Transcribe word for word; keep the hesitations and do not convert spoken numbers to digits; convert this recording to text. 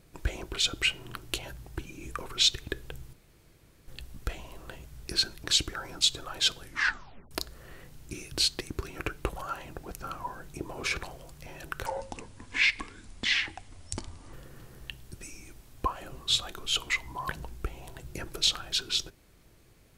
Pain perception can't be overstated. Pain isn't experienced in isolation. It's deeply intertwined with our emotional and cognitive states. The biopsychosocial model of pain emphasizes that